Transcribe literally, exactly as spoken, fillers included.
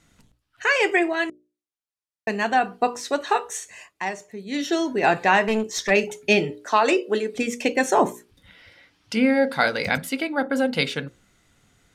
Hi everyone, another Books with Hooks. As per usual, we are diving straight in. Carly, will you please kick us off? Dear Carly, I'm seeking representation